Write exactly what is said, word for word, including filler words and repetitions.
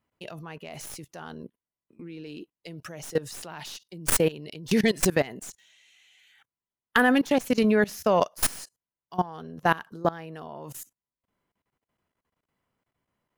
of my guests who've done really impressive slash insane endurance events. And I'm interested in your thoughts on that line of